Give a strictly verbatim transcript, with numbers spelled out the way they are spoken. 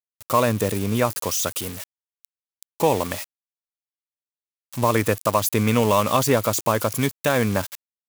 Kalenteriin jatkossakin. kolme. Valitettavasti minulla on asiakaspaikat nyt täynnä,